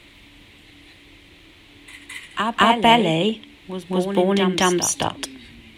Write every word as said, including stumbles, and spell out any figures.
Abele was born in Darmstadt.